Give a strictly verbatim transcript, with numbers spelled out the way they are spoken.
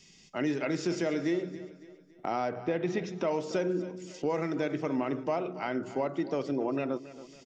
anesthesiology, uh, thirty-six thousand four hundred thirty for Manipal and forty thousand one hundred